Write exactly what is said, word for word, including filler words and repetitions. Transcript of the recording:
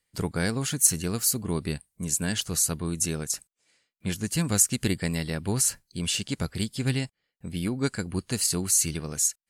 Другая лошадь сидела в сугробе, не зная, что с собой делать. Между тем воски перегоняли обоз, ямщики покрикивали, вьюга как будто все усиливалась.